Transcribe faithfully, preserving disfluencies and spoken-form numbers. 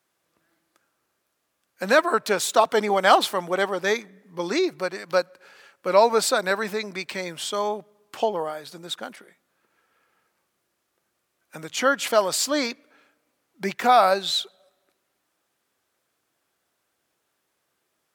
And never to stop anyone else from whatever they believe, but but but all of a sudden everything became so polarized in this country. And the church fell asleep because